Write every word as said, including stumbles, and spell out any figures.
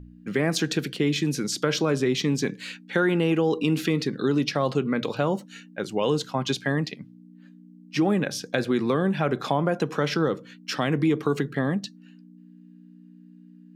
advanced certifications and specializations in perinatal, infant, and early childhood mental health, as well as conscious parenting. Join us as we learn how to combat the pressure of trying to be a perfect parent,